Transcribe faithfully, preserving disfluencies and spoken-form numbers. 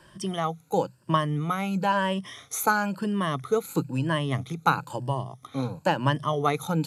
จริงแล้วกฎมันไม่ได้สร้างขึ้นมาเพื่อฝึกวินัยอย่างที่ปากเขาบอกแต่มันเอาไว้คอน